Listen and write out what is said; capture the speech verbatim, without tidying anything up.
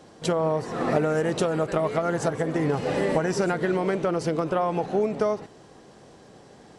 A los derechos de los trabajadores argentinos. Por eso en aquel momento nos encontrábamos juntos.